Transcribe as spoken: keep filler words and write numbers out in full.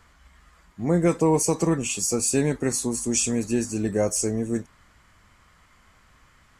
Мы готовы сотрудничать со всеми присутствующими здесь делегациями в